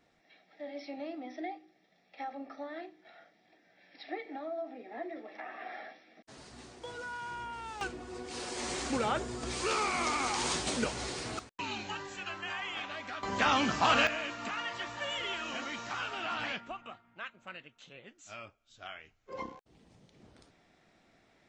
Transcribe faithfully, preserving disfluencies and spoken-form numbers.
That is your name, isn't it? Calvin Klein? It's written all over your underwear. Mulan? No. What's in the name? I got downhearted. How did you feel? Every time that I... Hey, Pumbaa, not in front of the kids. Oh, sorry.